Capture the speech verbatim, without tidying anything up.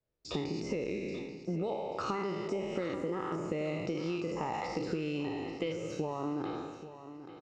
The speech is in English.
twenty-two. What kind of difference in atmosphere did you detect between this one